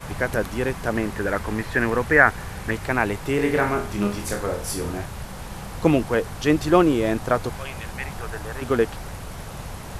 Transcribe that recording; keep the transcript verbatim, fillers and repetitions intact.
pubblicata direttamente dalla Commissione Europea nel canale Telegram di Notizia Colazione. Comunque, Gentiloni è entrato poi nel merito delle regole che